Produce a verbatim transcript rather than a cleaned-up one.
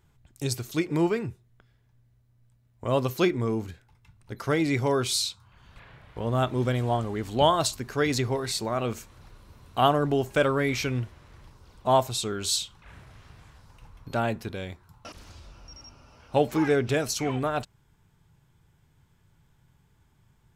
Is the fleet moving? Well, the fleet moved. The crazy horse will not move any longer. We've lost the crazy horse. A lot of honorable Federation officers died today. Hopefully their deaths will not